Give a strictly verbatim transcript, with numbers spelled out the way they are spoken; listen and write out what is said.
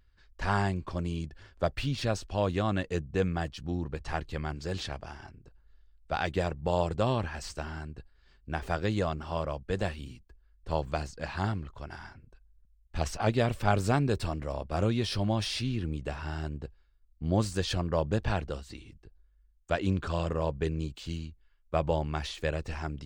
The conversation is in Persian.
تنگ کنید و پیش از پایان عده مجبور به ترک منزل شوند و اگر باردار هستند نفقه آنها را بدهید تا وضع حمل کنند. پس اگر فرزندتان را برای شما شیر میدهند مزدشان را بپردازید و این کار را به نیکی و با مشورت همدیگر